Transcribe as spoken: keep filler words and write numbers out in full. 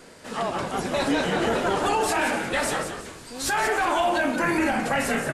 Wilson! Yes, sir. Send them home and bring me the present.